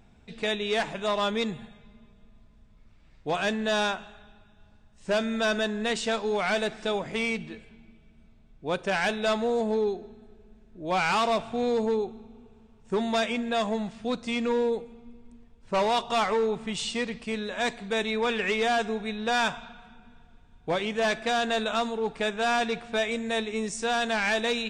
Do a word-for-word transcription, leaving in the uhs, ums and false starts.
ليحذر منه، وأن ثم من نشأوا على التوحيد وتعلموه وعرفوه، ثم إنهم فتنوا فوقعوا في الشرك الأكبر والعياذ بالله. وإذا كان الأمر كذلك فإن الإنسان عليه